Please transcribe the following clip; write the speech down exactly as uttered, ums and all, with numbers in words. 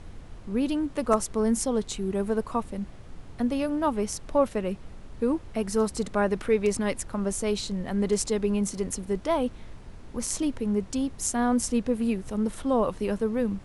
reading the Gospel in solitude over the coffin, and the young novice, Porphyry, who, exhausted by the previous night's conversation and the disturbing incidents of the day, was sleeping the deep, sound sleep of youth on the floor of the other room.